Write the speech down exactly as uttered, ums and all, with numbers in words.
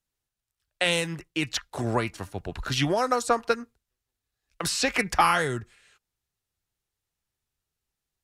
And it's great for football because you want to know something? I'm sick and tired